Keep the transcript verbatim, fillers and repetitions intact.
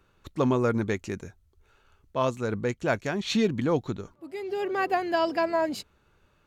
kutlamalarını bekledi. Bazıları beklerken şiir bile okudu. Bugün durmadan dalgalan